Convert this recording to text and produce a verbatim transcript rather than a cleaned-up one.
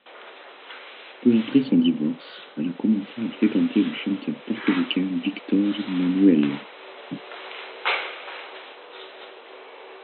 Positrice en divorce, elle a commencé à fréquenter le chanteur portoricain Víctor Manuel.